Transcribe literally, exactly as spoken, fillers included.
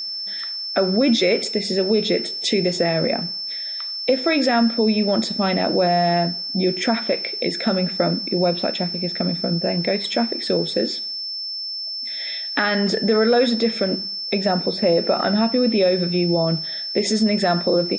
a widget, this is a widget to this area. If, for example, you want to find out where your traffic is coming from, your website traffic is coming from, then go to traffic sources. And there are loads of different examples here, but I'm happy with the overview one. This is an example of the